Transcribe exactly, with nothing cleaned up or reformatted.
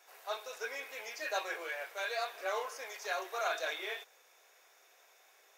हम तो जमीन के नीचे दबे हुए हैं, पहले आप ग्राउंड से नीचे ऊपर आ जाइए।